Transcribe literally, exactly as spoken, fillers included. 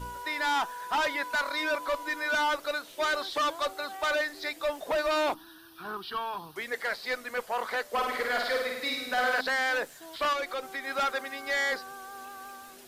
Ahí está River con dignidad, con esfuerzo, con transparencia y con juego. Yo vine creciendo y me forjé cual mi generación distinta debe ser. Soy continuidad de mi niñez.